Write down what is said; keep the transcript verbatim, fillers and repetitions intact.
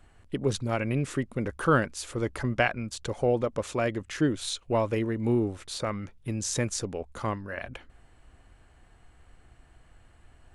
It was not an infrequent occurrence for the combatants to hold up a flag of truce while they removed some insensible comrade.